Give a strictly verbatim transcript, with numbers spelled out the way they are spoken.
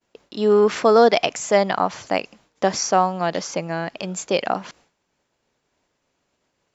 you follow the accent of like the song or the singer instead of